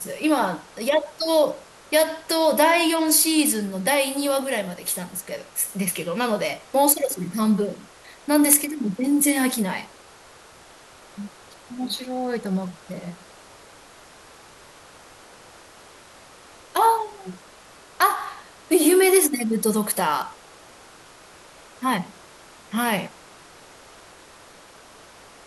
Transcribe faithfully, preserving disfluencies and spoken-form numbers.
今、やっと、やっとだいよんシーズンのだいにわぐらいまで来たんですけど、ですけど、なので、もうそろそろ半分なんですけども、全然飽きない。面白いと思って。ああ、あ、有名ですね、グッドドクター。はい。はい。